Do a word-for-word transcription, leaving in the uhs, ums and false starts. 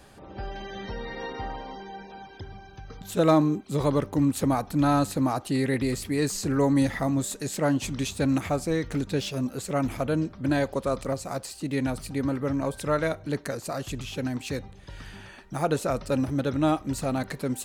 سلام زخبركم سمعتنا سمعتي راديو اس بي اس لومي حاموس عشرين وشدة نحاسة كلتشحن عشرين حدن بناية قطعة ساعات استدينا استديو ملبورن أستراليا لك ساعة شدة مشيت نحد ساعة نحمد بنا مسانا كتم